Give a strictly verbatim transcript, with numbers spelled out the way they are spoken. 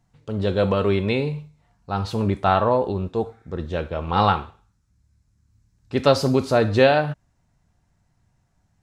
penjaga baru ini langsung ditaruh untuk berjaga malam. Kita sebut saja